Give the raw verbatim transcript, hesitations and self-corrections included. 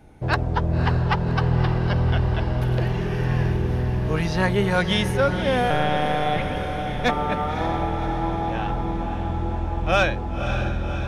우리 자기 여기 있어 그냥. 야, 어이.